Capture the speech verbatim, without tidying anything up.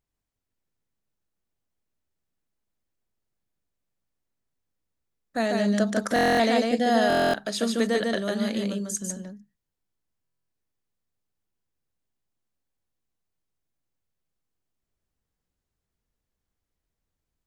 فعلا. طب تقترح عليا كده اشوف بدل الوانها ايه مثلا؟